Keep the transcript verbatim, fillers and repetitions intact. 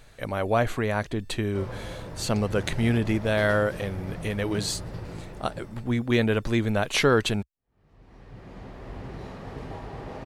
And my wife reacted to some of the community there, and, and it was, uh, we, we ended up leaving that church. And